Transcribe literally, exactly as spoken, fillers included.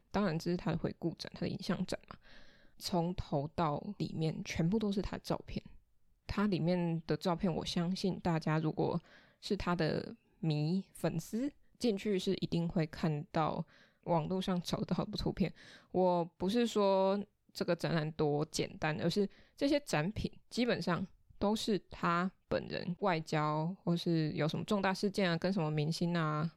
当然这是他的回顾展，他的影像展嘛，从头到里面全部都是他的照片。他里面的照片我相信大家如果是他的迷粉丝进去是一定会看到网络上找到的图片。我不是说这个展览多简单，而是这些展品基本上都是他本人外交或是有什么重大事件啊，跟什么明星啊